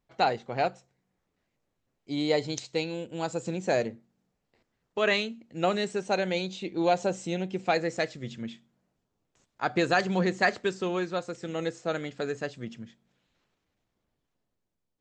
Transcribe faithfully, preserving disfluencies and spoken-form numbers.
capitais, correto? E a gente tem um, um assassino em série. Porém, não necessariamente o assassino que faz as sete vítimas. Apesar de morrer sete pessoas, o assassino não necessariamente faz as sete vítimas.